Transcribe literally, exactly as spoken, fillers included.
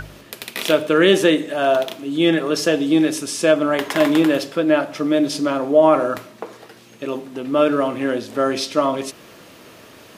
So if there is a, uh, a unit, let's say the unit's a seven or eight ton unit that's putting out a tremendous amount of water, it'll, the motor on here is very strong. It's